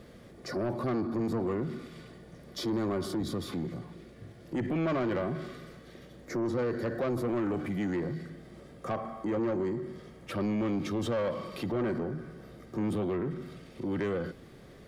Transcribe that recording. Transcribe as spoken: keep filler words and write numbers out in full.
정확한 분석을 진행할 수 있었습니다. 이뿐만 아니라 조사의 객관성을 높이기 위해 각 영역의 전문 조사 기관에도 분석을 의뢰해